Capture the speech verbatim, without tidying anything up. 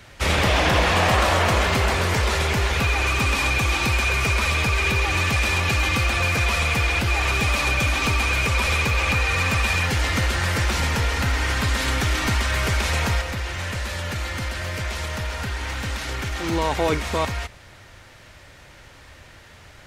Allahu Akbar.